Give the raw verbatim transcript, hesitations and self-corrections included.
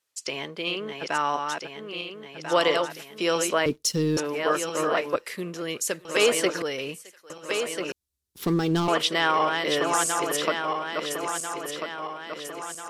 understanding about standing, what it feels like to work, or like what Kundalini. So basically, basically, from my knowledge now, is it's called